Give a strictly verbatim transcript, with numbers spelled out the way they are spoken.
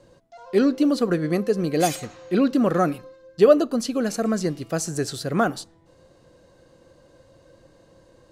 El último sobreviviente es Miguel Ángel, el último Ronin, llevando consigo las armas y antifaces de sus hermanos.